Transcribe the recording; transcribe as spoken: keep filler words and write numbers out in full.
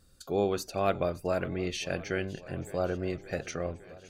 The score was tied by Vladimir Shadrin and Vladimir Petrov.